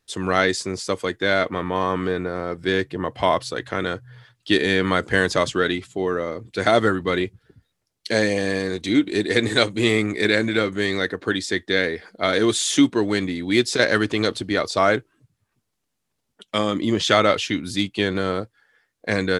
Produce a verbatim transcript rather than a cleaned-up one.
some rice and stuff like that. My mom and uh, Vic and my pops like kind of getting my parents' house ready for uh, to have everybody. And dude, it ended up being it ended up being like a pretty sick day. Uh, it was super windy. We had set everything up to be outside. Um, even shout out shoot Zeke and uh, and uh,